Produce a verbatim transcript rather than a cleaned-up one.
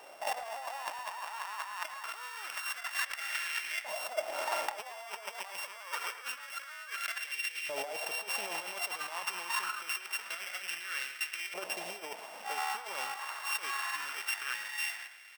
The life to pushing the limits of imagination, physics, and engineering to deliver to you a thrilling, safe human experience.